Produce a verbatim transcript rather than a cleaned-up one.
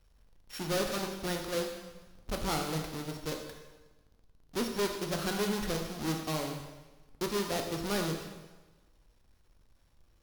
She wrote on it blankly, Papa left me this book. This book is one hundred twenty years old. It is at this moment